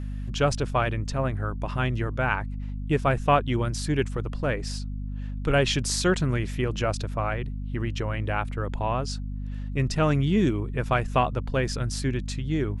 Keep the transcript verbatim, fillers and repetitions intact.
justified in telling her behind your back if I thought you unsuited for the place. But I should certainly feel justified, he rejoined after a pause, in telling you if I thought the place unsuited to you.